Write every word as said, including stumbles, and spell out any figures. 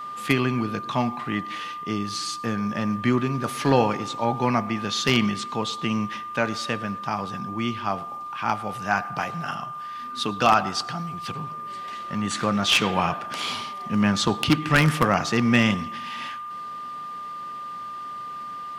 filling with the concrete is and, and building the floor is all gonna be the same. It's costing thirty-seven thousand dollars. We have half of that by now. So God is coming through and He's gonna show up. Amen. So keep praying for us. Amen.